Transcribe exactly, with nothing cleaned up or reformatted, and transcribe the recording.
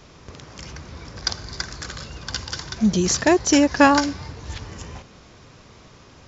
Дискотека.